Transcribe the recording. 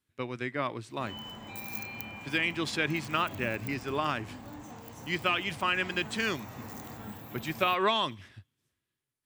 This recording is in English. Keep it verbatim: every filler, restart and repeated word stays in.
but what they got was life. Because the angel said, he's not dead, he is alive. You thought you'd find him in the tomb, but you thought wrong.